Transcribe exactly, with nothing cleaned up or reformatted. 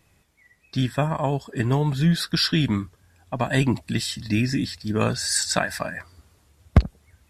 Die war auch enorm süß geschrieben, aber eigentlich lese ich lieber Sci-Fi.